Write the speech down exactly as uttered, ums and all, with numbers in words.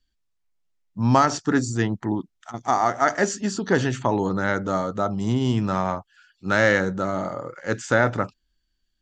Mas, por exemplo, a- a- a- es- isso que a gente falou, né, da, da mina, né, da, etcétera.